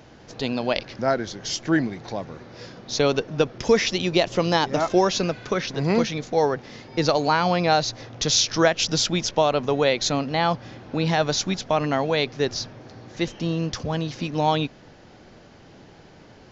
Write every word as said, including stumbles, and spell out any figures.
the wake. That is extremely clever. So the, the push that you get from that, yep. the force and the push that's mm-hmm. pushing you forward, is allowing us to stretch the sweet spot of the wake. So now we have a sweet spot in our wake that's fifteen, twenty feet long.